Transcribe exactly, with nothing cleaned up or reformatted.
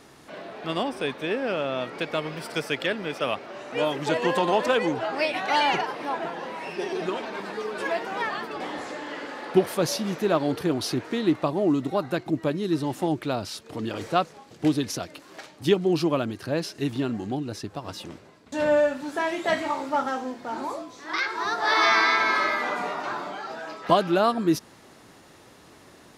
Non, non, ça a été euh, peut-être un peu plus stressé qu'elle, mais ça va. Bon, vous êtes content de rentrer, vous? Oui, euh, non. Non. Pour faciliter la rentrée en C P, les parents ont le droit d'accompagner les enfants en classe. Première étape, poser le sac. Dire bonjour à la maîtresse et vient le moment de la séparation. Je vous invite à dire au revoir à vos parents. Au revoir. Pas de larmes, mais